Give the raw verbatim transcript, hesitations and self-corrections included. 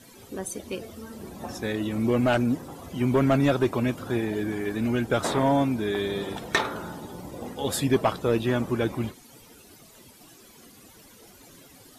bah, c'était... C'est une bonne, man... une bonne manière de connaître de, de nouvelles personnes, de... aussi de partager un peu la culture.